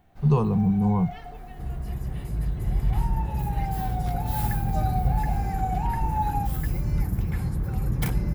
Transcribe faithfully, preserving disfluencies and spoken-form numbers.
برضه ولا ممنوع؟